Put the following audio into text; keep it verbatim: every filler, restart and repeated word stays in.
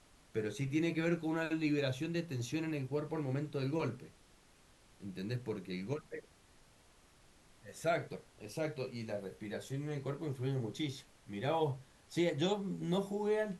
pero sí tiene que ver con una liberación de tensión en el cuerpo al momento del golpe. ¿Entendés? Porque el golpe... Exacto, exacto. Y la respiración en el cuerpo influye muchísimo. Mirá vos. Sí, yo no jugué al